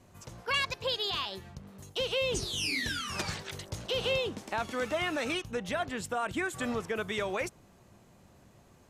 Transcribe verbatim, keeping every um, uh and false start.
Grab the P D A! E-E! E-E! After a day in the heat, the judges thought Houston was gonna be a waste.